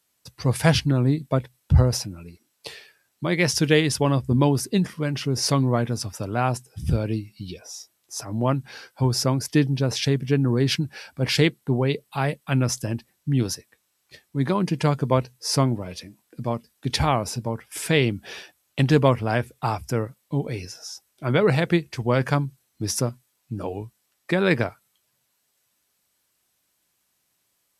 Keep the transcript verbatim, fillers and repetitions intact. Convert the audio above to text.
professionally but personally. My guest today is one of the most influential songwriters of the last thirty years. Someone whose songs didn't just shape a generation, but shaped the way I understand music. We're going to talk about songwriting, about guitars, about fame, and about life after Oasis. I'm very happy to welcome Mister Noel Gallagher.